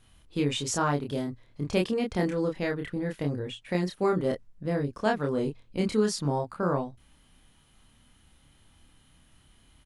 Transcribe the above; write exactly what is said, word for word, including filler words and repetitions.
Here she sighed again, and taking a tendril of hair between her fingers, transformed it, very cleverly, into a small curl.